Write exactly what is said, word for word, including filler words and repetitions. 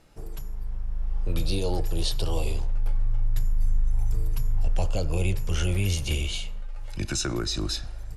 к делу пристроил. А пока, говорит, поживи здесь. И ты согласился?